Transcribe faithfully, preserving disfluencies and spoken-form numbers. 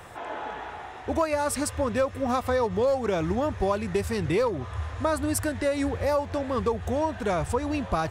O Goiás respondeu com Rafael Moura, Luan Poli defendeu. Mas no escanteio, Elton mandou contra, foi o empate.